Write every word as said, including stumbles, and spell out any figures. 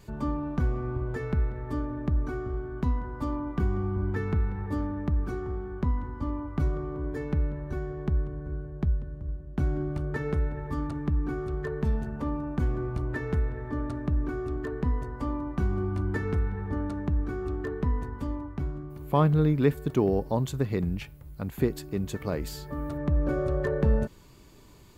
Finally, lift the door onto the hinge and fit into place.